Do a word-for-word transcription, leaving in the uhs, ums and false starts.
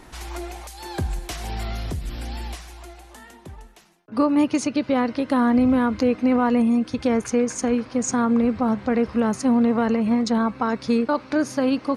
गुम है किसी के प्यार की कहानी में आप देखने वाले हैं कि कैसे सई के सामने बहुत बड़े खुलासे होने वाले हैं, जहां पाखी डॉक्टर सई को